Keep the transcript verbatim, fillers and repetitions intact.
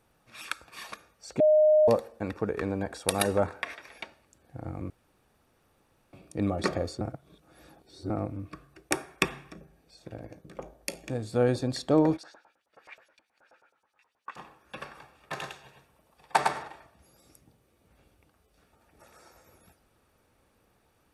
skip and put it in the next one over. Um, in most cases. So, um, so there's those installed.